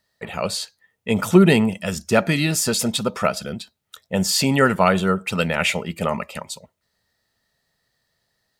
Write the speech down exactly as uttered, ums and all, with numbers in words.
White House, including as Deputy Assistant to the President and Senior Advisor to the National Economic Council.